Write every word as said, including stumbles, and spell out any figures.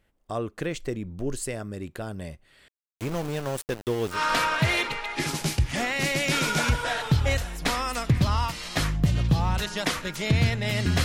al creșterii bursei americane din o mie nouă sute douăzeci. Hey, it's one o'clock and the party's just beginning.